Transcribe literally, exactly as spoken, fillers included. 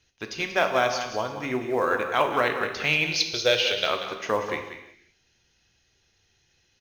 The team that last won the award outright retains possession of the trophy.